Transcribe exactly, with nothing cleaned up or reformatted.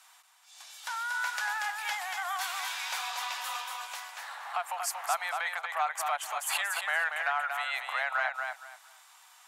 Hi folks, I'm Ian Baker, the product specialist here at American R V in Grand Rapids.